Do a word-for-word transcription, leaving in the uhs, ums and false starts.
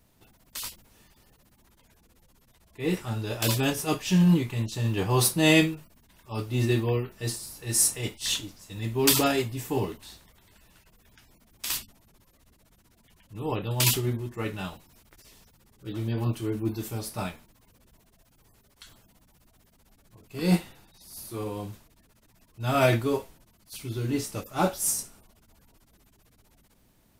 Okay, on the advanced option, you can change the host name or disable S S H. It's enabled by default. No, I don't want to reboot right now. But you may want to reboot the first time. Okay, so now I'll go through the list of apps.